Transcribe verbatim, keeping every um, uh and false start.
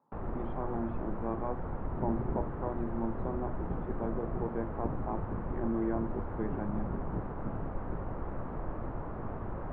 Zmieszają się zaraz w tą spotkał niezmącona uczciwego człowieka stawionujący spojrzenie.